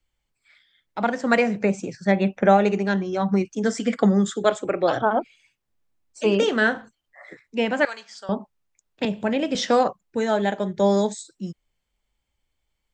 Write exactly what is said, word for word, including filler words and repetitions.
Aparte son varias especies, o sea que es probable que tengan idiomas muy distintos, sí que es como un súper, súper poder. Ajá, El sí. tema que me pasa con eso es ponerle que yo puedo hablar con todos y